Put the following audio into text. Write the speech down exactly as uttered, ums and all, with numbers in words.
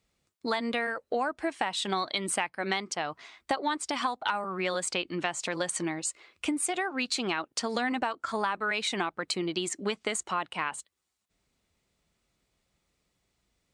lender, or professional in Sacramento that wants to help our real estate investor listeners, consider reaching out to learn about collaboration opportunities with this podcast.